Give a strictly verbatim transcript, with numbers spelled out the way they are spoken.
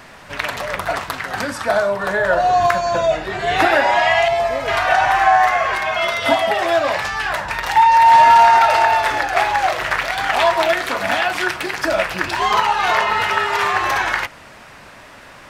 This guy over here. Oh, come here. Couple Little. All the way from Hazard, Kentucky.